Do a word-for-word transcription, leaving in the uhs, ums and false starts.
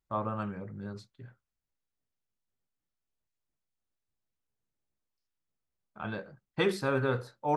Davranamıyorum ne yazık ki. Yani hepsi evet evet.